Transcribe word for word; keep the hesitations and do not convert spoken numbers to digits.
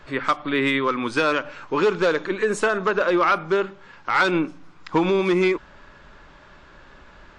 في حقله والمزارع وغير ذلك. الإنسان بدأ يعبر عن همومه